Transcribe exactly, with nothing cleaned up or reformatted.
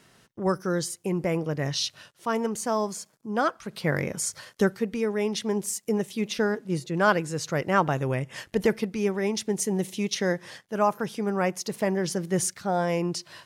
workers in Bangladesh find themselves not precarious. There could be arrangements in the future, these do not exist right now, by the way, but there could be arrangements in the future that offer human rights defenders of this kind